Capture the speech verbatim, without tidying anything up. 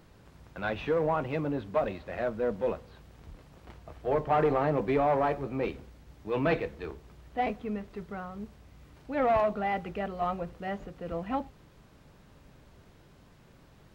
And I sure want him and his buddies to have their bullets. A four-party line will be all right with me. We'll make it do. Thank you, Mister Brown. We're all glad to get along with Les if it'll help